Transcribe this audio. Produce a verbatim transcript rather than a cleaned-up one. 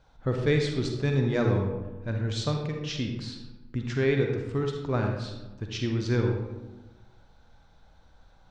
Her face was thin and yellow, and her sunken cheeks betrayed at the first glance that she was ill.